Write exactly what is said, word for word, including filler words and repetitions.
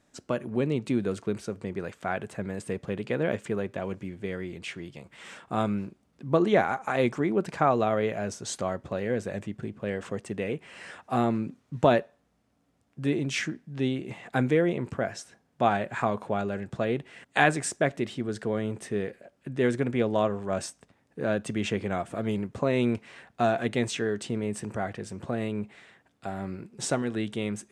But when they do those glimpses of maybe like five to ten minutes they play together, I feel like that would be very intriguing. Um, but yeah, I, I agree with the Kyle Lowry as the star player, as the M V P player for today. Um, but the intru- the I'm very impressed by how Kawhi Leonard played. As expected, he was going to. There's going to be a lot of rust uh, to be shaken off. I mean, playing uh, against your teammates in practice and playing um, summer league games,